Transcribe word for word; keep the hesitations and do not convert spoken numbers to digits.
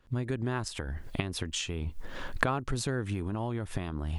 "My good master," answered she, "God preserve you and all your family.